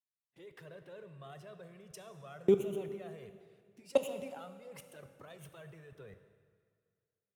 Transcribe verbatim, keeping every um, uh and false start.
हे खरं तर माझ्या बहिणीच्या वाढदिवसासाठी आहे. तिच्यासाठी आम्ही एक सरप्राईज पार्टी देतोय.